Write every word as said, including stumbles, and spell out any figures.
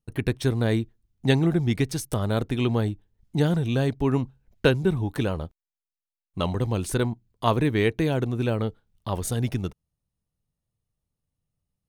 ആർക്കിടെക്ചറിനായി ഞങ്ങളുടെ മികച്ച സ്ഥാനാർത്ഥികളുമായി ഞാൻ എല്ലായ്പ്പോഴും ടെന്റർഹൂക്കിലാണ്. നമ്മുടെ മത്സരം അവരെ വേട്ടയാടുന്നതിലാണ് അവസാനിക്കുന്നത്.